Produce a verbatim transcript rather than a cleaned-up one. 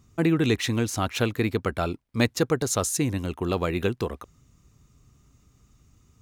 പരിപാടിയുടെ ലക്ഷ്യങ്ങൾ സാക്ഷാത്കരിക്കപ്പെട്ടാൽ മെച്ചപ്പെട്ട സസ്യ ഇനങ്ങൾക്കുള്ള വഴികൾ തുറക്കും.